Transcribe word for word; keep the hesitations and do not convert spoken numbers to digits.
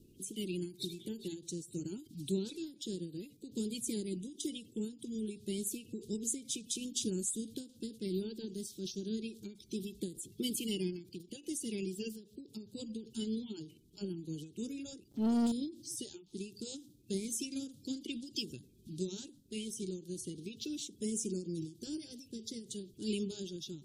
în activitatea acestora doar la cerere, cu condiția reducerii cuantumului pensiei cu optzeci și cinci la sută pe perioada desfășurării activității. Menținerea în activitate se realizează cu acordul anual al angajatorilor, nu se aplică pensiilor contributive, doar pensiilor de serviciu și pensiilor militare, adică ceea ce în limbaj așa